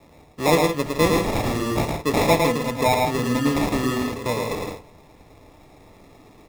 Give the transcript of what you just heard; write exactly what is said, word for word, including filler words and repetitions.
Like the first case, the second adopted a new series of photos.